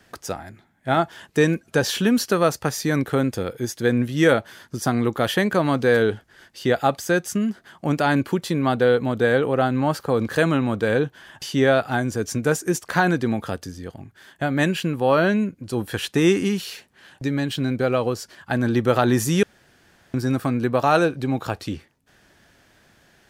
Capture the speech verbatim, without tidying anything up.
sein. Ja, denn das Schlimmste, was passieren könnte, ist, wenn wir sozusagen Lukaschenka-Modell hier absetzen und ein Putin-Modell oder ein Moskau- und Kreml-Modell hier einsetzen. Das ist keine Demokratisierung. Ja, Menschen wollen, so verstehe ich die Menschen in Belarus, eine Liberalisierung im Sinne von liberale Demokratie.